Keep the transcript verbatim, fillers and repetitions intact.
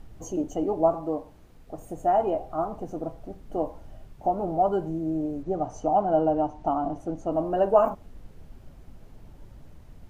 Sì, cioè io guardo queste serie anche e soprattutto come un modo di, di evasione dalla realtà, nel senso non me le guardo